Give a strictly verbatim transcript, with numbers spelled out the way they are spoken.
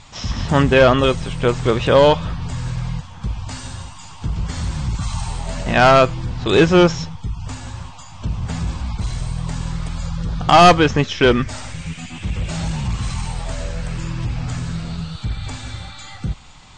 Und der andere zerstört es, glaube ich, auch. Ja, so ist es. Aber ist nicht schlimm.